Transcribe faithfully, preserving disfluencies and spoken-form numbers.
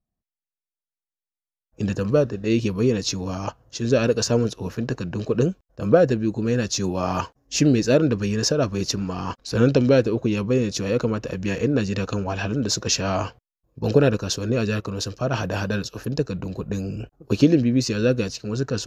Inda tambaya ta ɗaya yake bayyana cewa shin za a rika samun tsofaffin takardun kuɗin? Tambaya ta biyu kuma yana cewa shin mai tsarin da bai yi nasara ba ya cimma? Sannan tambaya ta uku ya bayyana cewa ya kamata a biya 'yan Najeriya kan wahalhalun da suka sha. Bankuna da kasuwanni a jihar Kano sun fara hada-hada da tsofaffin takardun kuɗin. Wakilin B B C ya zagaya cikin wasu kasuwanni